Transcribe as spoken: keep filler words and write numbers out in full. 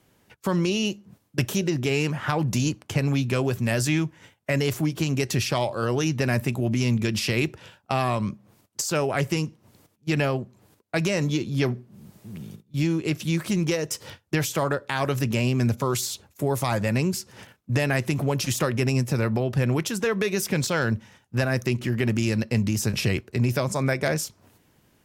For me, the key to the game, how deep can we go with Nezu? And if we can get to Shaw early, then I think we'll be in good shape. Um, so I think, you know, again, you, you, you, if you can get their starter out of the game in the first four or five innings, then I think once you start getting into their bullpen, which is their biggest concern, then I think you're going to be in, in decent shape. Any thoughts on that, guys?